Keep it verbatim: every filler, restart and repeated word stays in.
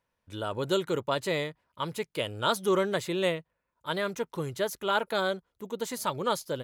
अदलाबदल करपाचें आमचें केन्नाच धोरण नाशिल्लें आनी आमच्या खंयच्याच क्लार्कान तुका तशें सांगूं नासतलें.